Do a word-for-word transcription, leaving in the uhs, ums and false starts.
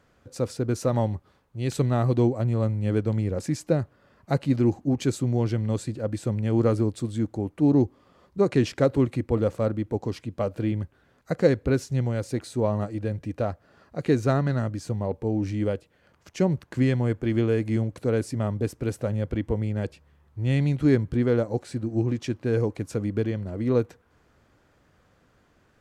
sa v sebe samom. Nie som náhodou ani len nevedomý rasista? Aký druh účesu môžem nosiť, aby som neurazil cudziu kultúru? Do akej škatulky podľa farby pokožky patrím? Aká je presne moja sexuálna identita? Aké zámená by som mal používať? V čom tkvie moje privilégium, ktoré si mám bez prestania pripomínať? Neemitujem priveľa oxidu uhličitého, keď sa vyberiem na výlet?